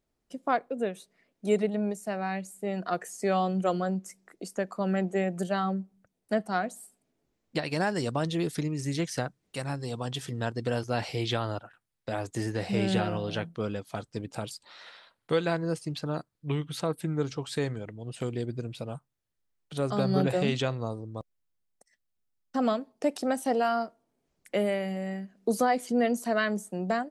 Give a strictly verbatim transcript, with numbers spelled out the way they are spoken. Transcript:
Ki farklıdır. Gerilim mi seversin? Aksiyon, romantik, işte komedi, dram. Ne tarz? Ya genelde yabancı bir film izleyeceksem genelde yabancı filmlerde biraz daha heyecan arar. Biraz dizide heyecan Hmm. olacak böyle farklı bir tarz. Böyle hani nasıl diyeyim sana, duygusal filmleri çok sevmiyorum. Onu söyleyebilirim sana. Biraz ben böyle Anladım. heyecan lazım bana. Tamam. Peki mesela eee, uzay filmlerini sever misin? Ben